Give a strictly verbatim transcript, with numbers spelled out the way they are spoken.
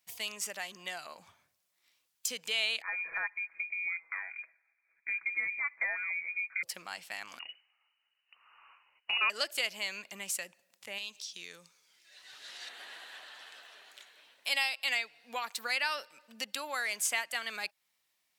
things that I know. Today, I to my family. I looked at him and I said, "Thank you." and I and I walked right out the door and sat down in my